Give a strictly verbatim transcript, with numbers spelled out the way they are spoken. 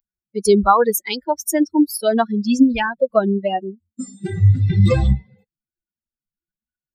Mit dem Bau des Einkaufszentrums soll noch in diesem Jahr begonnen werden.